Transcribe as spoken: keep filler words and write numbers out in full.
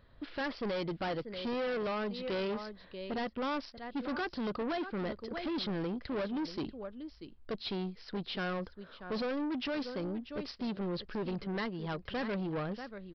fascinated by the clear, large gaze, but at last he forgot to look away from it occasionally toward Lucy. But she, sweet child, was only rejoicing that Stephen was proving to Maggie how clever he was,